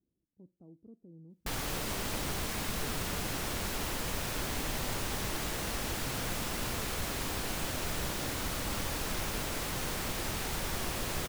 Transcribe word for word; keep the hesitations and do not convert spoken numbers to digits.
O tau proteinu